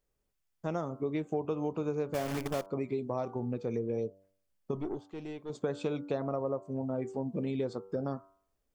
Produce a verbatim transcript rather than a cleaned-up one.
है ना, क्योंकि फोटोज वोटो जैसे फैमिली के साथ कभी कहीं बाहर घूमने चले गए, तो भी उसके लिए कोई स्पेशल कैमरा वाला फोन आईफोन तो नहीं ले सकते ना।